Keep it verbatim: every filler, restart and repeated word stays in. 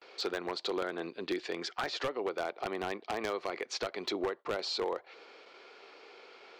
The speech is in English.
so then wants to learn and, and do things. I struggle with that. I mean, I I know if I get stuck into WordPress or